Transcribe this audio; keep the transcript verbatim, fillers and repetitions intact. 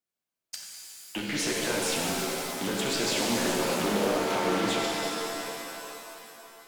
Depuis sa création, l'association met le doigt d'honneur à travailler sur